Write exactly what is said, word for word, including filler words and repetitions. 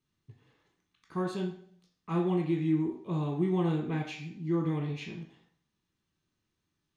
Carson, I want to give you, uh, we want to match your donation.